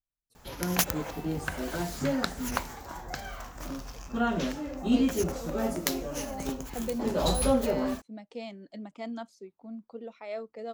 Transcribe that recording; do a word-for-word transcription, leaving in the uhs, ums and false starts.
스트레스가 시작했습니다. 그러면 일이 지금 두 가지가 일어났지. بحب إن إحنا 근데 어떤 게 نكون 먼저 في مكان المكان نفسه يكون كله حياة وكده